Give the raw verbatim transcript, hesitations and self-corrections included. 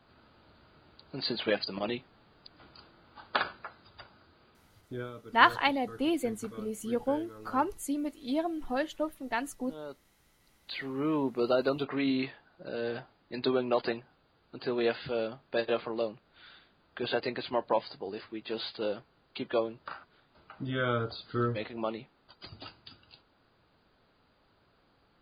And since we have the money. Nach einer Desensibilisierung kommt sie mit ihrem Heuschnupfen ganz gut. Uh, true, but I don't agree uh, in doing nothing until we have uh, better for loan. Because I think it's more profitable if we just uh, keep going. Yeah, it's true. Making money.